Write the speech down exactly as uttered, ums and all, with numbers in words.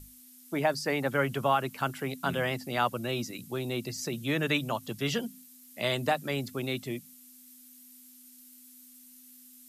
We have seen a very divided country under Anthony Albanese. We need to see unity, not division, and that means we need to